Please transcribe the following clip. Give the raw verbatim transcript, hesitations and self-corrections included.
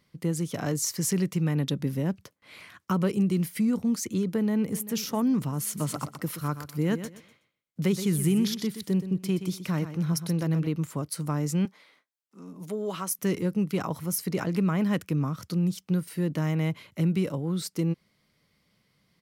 der sich als Facility Manager bewirbt. Aber in den Führungsebenen ist es schon was, was abgefragt wird. Welche sinnstiftenden Tätigkeiten hast du in deinem Leben vorzuweisen? Wo hast du irgendwie auch was für die Allgemeinheit gemacht und nicht nur für deine M B Os, den